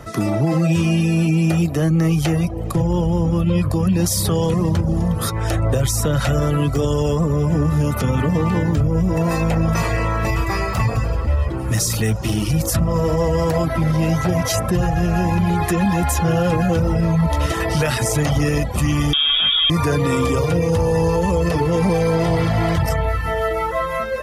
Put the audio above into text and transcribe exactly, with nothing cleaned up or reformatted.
دویدن یک گل گل سرخ در سحرگاه قرار، مثل بیتابی یک دل دل تنگ لحظه دیدن یار.